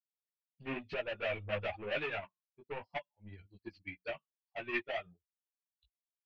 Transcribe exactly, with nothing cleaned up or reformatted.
li ġaladarba daħlu għaliha ikun ħaqhom jieħdu tithbita ħalli jitgħallmu.